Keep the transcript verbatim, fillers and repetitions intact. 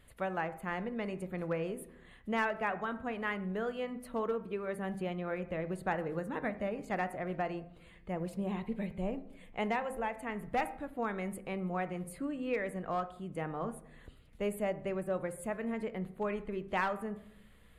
for Lifetime in many different ways. Now it got one point nine million total viewers on January third, which by the way was my birthday. Shout out to everybody that wished me a happy birthday. And that was Lifetime's best performance in more than two years in all key demos. They said there was over seven hundred forty-three thousand